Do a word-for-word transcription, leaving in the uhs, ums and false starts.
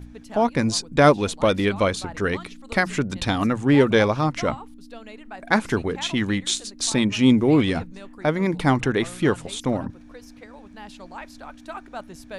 Hawkins, doubtless by the advice of Drake, captured the town of Rio de la Hacha, after which he reached Saint Jean d'Ulloa, having encountered a fearful storm.